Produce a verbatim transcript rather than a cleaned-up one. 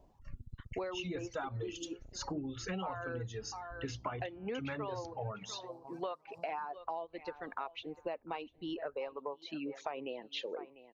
where she we established schools and orphanages are, are despite a neutral, tremendous odds. Look at all the different options that might be available to you financially.